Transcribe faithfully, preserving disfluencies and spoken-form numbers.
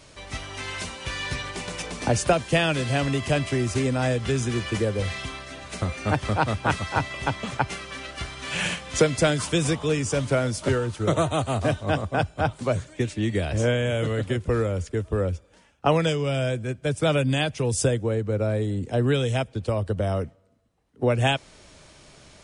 I stopped counting how many countries he and I had visited together. Sometimes physically, sometimes spiritually. But good for you guys. Yeah, yeah, well, good for us. Good for us. I want to. Uh, that, that's not a natural segue, but I, I really have to talk about what happened.